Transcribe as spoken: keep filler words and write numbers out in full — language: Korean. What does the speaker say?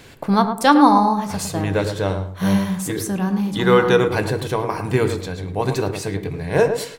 고맙죠 뭐 하셨어요. 맞습니다 진짜. 아 씁쓸하네. 이럴 때는 반찬 투정하면 안 돼요 진짜. 지금 뭐든지 다 비싸기 때문에.